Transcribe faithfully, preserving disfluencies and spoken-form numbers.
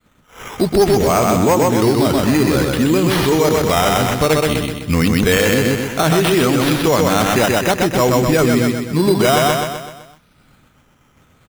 O povoado logo virou uma vila que lançou as bases para que, no Império, a região se tornasse a capital do Piauí, no lugar